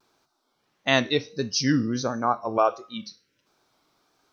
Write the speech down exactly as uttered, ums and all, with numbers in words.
And if the Jews are not allowed to eat